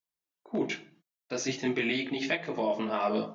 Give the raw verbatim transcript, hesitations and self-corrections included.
Gut, dass ich den Beleg nicht weggeworfen habe.